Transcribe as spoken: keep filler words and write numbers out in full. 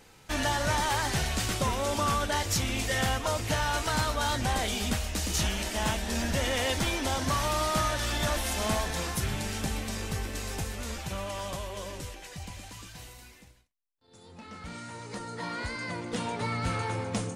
友達でも構わない近くで見守るよそうずっと